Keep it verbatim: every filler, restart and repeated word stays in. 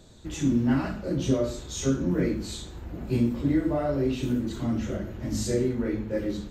to not adjust certain rates in clear violation of its contract and set a rate that is